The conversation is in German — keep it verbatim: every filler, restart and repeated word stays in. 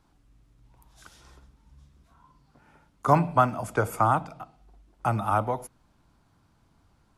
Kommt man auf der Fahrt an Aalborg